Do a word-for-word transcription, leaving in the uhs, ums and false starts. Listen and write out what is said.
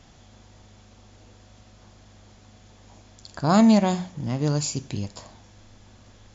камера на велосипед